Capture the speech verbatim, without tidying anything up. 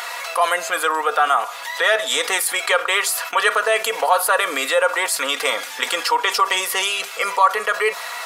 Comments में ज़रूर बताना। तो यार ये थे इस वीक के अपडेट्स। मुझे पता है कि बहुत सारे मेजर अपडेट्स नहीं थे, लेकिन छोटे छोटे ही सही इंपॉर्टेंट अपडेट